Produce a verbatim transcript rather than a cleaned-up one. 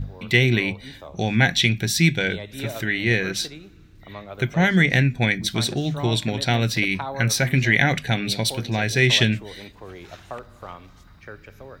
daily or matching placebo for three years. The primary endpoint was all-cause mortality and secondary outcomes hospitalization.